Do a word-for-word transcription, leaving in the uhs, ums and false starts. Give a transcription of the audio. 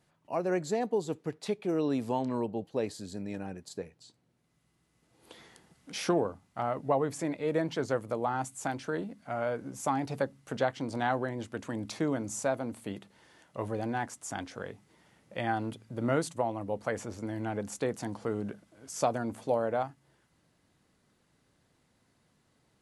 Are there examples of particularly vulnerable places in the United States? Sure. Uh, while we've seen eight inches over the last century, uh, scientific projections now range between two and seven feet over the next century. And the most vulnerable places in the United States include southern Florida,